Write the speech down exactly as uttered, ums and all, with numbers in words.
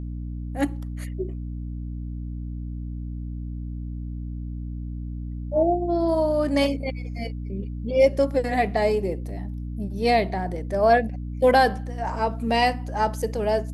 ओ नहीं नहीं नहीं, ये तो फिर हटा ही देते हैं, ये हटा देते हैं। और थोड़ा आप, मैं आपसे थोड़ा